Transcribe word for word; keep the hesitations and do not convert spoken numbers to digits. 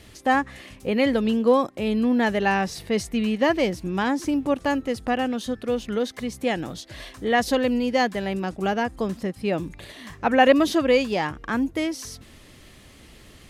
Está en el domingo en una de las festividades más importantes para nosotros los cristianos, la solemnidad de la Inmaculada Concepción. Hablaremos sobre ella. Antes...